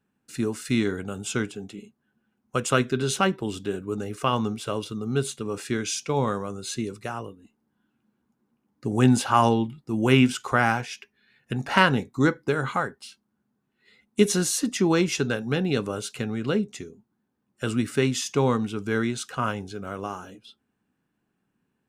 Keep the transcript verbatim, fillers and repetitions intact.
feel fear and uncertainty, much like the disciples did when they found themselves in the midst of a fierce storm on the Sea of Galilee. The winds howled, the waves crashed, and panic gripped their hearts. It's a situation that many of us can relate to as we face storms of various kinds in our lives.